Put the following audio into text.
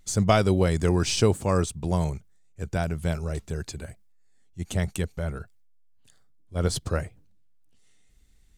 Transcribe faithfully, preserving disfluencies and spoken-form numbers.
And by the way, there were shofars blown at that event right there today. You can't get better. Let us pray.